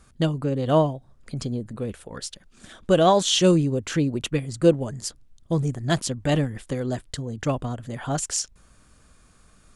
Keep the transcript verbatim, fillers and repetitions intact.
No good at all, continued the great forester. But I'll show you a tree which bears good ones. Only the nuts are better if they're left till they drop out of their husks.